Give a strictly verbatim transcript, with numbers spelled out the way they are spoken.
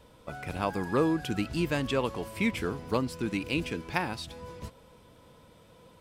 Look at how the road to the evangelical future runs through the ancient past